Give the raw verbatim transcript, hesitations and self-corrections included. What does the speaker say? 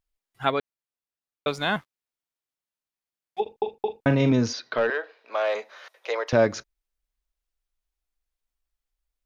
How about those now? My name is Carter. My gamer tag's